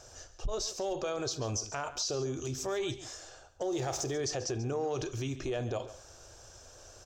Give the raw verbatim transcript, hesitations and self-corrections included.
plus four bonus months absolutely free. All you have to do is head to nordvpn dot com